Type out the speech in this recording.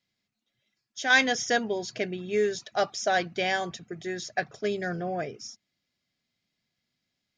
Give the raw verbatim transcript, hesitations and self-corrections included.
China cymbals can be used upside down to produce a cleaner noise.